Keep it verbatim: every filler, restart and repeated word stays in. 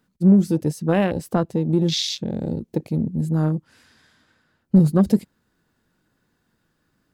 змусити себе стати більш таким, не знаю, ну, знов-таки